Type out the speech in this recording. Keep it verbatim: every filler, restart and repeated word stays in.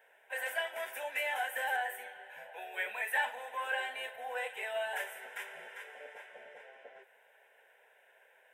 Pesa zangu tumia wazazi, uwe mwenzangu bora ni kuweke wazi.